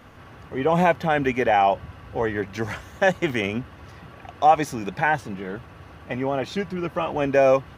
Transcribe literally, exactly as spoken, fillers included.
or you don't have time to get out, or you're driving, obviously the passenger, and you want to shoot through the front window